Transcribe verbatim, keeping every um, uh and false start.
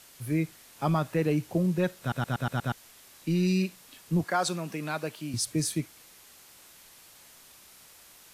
ver a matéria aí com detalhe. E, no caso, não tem nada aqui especificado